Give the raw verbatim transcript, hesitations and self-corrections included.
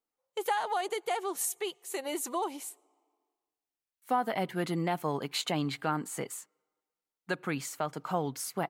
Is that why the devil speaks in his voice? Father Edward and Neville exchanged glances. The priest felt a cold sweat